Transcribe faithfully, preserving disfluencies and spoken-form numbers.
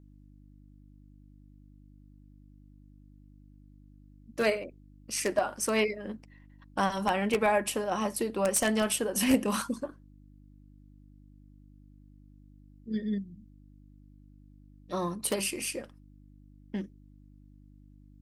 对，是的，所以，嗯，反正这边儿吃的还最多，香蕉吃的最多。嗯嗯嗯，确实是。嗯。